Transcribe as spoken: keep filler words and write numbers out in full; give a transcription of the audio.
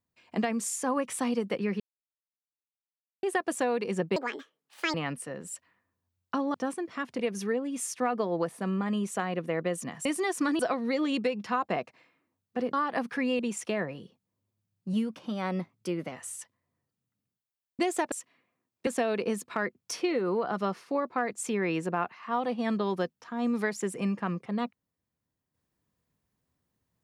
And I'm so excited that you're here. Today's episode is a big one. Finances. A lot doesn't have to really struggle with the money side of their business. Business money is a really big topic, but it's a lot of creativity scary. You can do this. This episode is part two of a four-part series about how to handle the time versus income connect.